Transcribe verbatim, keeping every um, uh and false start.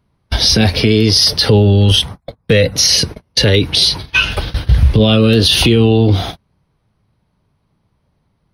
Sekis, tools, bits, tapes, blowers, fuel.